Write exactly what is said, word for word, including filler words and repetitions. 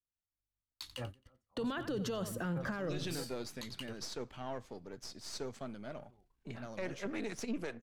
Yeah. Tomato juice and carrots. The collision of those things, man, is so powerful, but it's it's so fundamental. Yeah, and, I mean, it's even